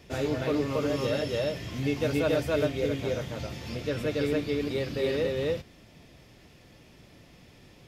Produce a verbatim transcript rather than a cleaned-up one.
ऊपर ऊपर जो है मीटर सा लगा रखा था, मीटर से कैसे गिरते हुए